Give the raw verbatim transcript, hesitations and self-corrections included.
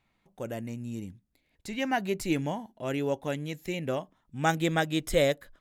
koda ne nyiri. Tije ma gitimo oriwo konyo nyithindo ma ngimagi tek